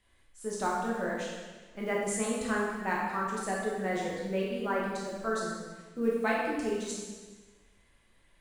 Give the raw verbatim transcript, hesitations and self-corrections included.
says Doctor Hirsch, and at the same time combat contraceptive measures may be likened to the person who would fight contagious